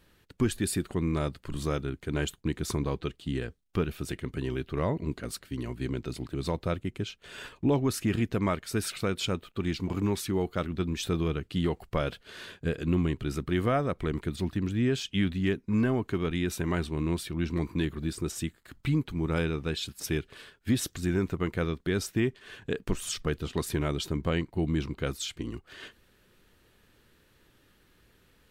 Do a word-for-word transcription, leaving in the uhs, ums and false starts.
depois de ter sido condenado por usar canais de comunicação da autarquia para fazer campanha eleitoral, um caso que vinha, obviamente, das últimas autárquicas. Logo a seguir, Rita Marques, ex-secretária de Estado do Turismo, renunciou ao cargo de administradora que ia ocupar uh, numa empresa privada, a polémica dos últimos dias, e o dia não acabaria sem mais um anúncio. Luís Montenegro disse na S I C que Pinto Moreira deixa de ser vice-presidente da bancada do P S D, uh, por suspeitas relacionadas também com o mesmo caso de Espinho.